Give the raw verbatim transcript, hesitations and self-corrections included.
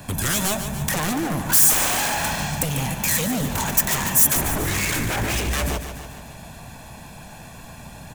Granus, der Krimi-Podcast.